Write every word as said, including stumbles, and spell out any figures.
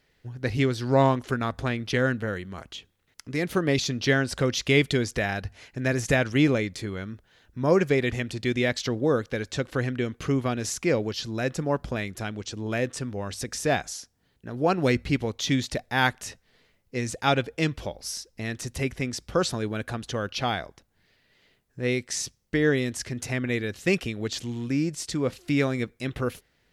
that he was wrong for not playing Jaren very much. The information Jaren's coach gave to his dad and that his dad relayed to him motivated him to do the extra work that it took for him to improve on his skill, which led to more playing time, which led to more success. Now, one way people choose to act is out of impulse and to take things personally when it comes to our child. They experience contaminated thinking, which leads to a feeling of imperfection.